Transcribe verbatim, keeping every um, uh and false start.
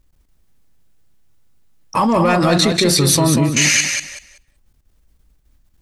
Ama ben açıkçası son üç